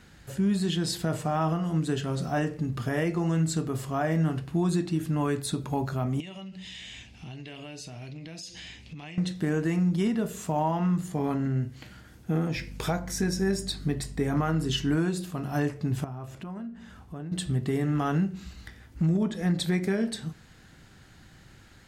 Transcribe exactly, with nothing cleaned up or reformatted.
Physisches Verfahren, um sich aus alten Prägungen zu befreien und positiv neu zu programmieren. Andere sagen das Mindbuilding jede Form von äh, Praxis ist, mit der man sich löst von alten Verhaftungen und mit denen man Mut entwickelt